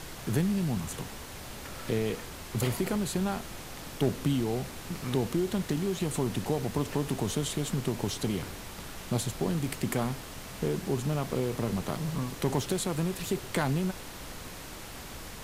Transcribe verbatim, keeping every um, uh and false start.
δεν είναι μόνο αυτό. Ε, βρεθήκαμε σε ένα τοπίο mm-hmm. το οποίο ήταν τελείως διαφορετικό από πρώτο πρώτο του είκοσι τέσσερα σχέση με το είκοσι τρία. Να σας πω ενδεικτικά ε, ορισμένα ε, πράγματα. Mm-hmm. Το είκοσι τέσσερα δεν έτρεχε κανένα